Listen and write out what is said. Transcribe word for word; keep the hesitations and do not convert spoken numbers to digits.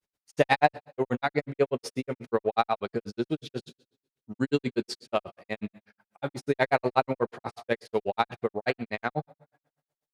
sad that we're not going to be able to see him for a while because this was just really good stuff. And obviously, I got a lot more prospects to watch, but right now,